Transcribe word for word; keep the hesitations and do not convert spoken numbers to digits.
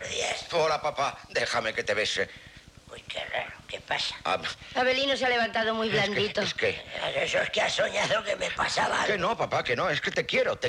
Hola, papá. Déjame que te bese. Uy, qué raro. ¿Qué pasa? Ah, Abelino se ha levantado muy blandito. Es que... Es que... Eso es que has soñado que me pasaba algo. Que no, papá, que no. Es que te quiero. Te